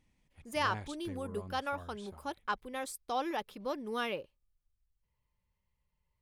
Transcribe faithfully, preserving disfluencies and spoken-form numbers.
যে আপুনি মোৰ দোকানৰ সন্মুখত আপোনাৰ ষ্টল ৰাখিব নোৱাৰে।